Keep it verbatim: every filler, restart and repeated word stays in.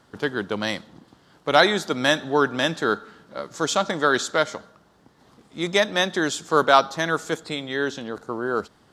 particular domain. But I use the men word mentor uh, for something very special. You get mentors for about ten or fifteen years in your career.